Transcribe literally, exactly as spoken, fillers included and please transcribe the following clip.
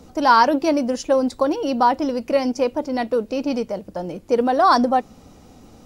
భక్తుల ఆరోగ్యాన్ని దృష్టిలో ఉంచుకొని ఈ బాటిల్ విక్రయం చేపట్టినట్టు టీటీడీ తెలుపుతోంది. తిరుమలలో అందుబాటు